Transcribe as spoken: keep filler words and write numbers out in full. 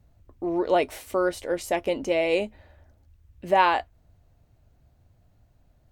like first or second day that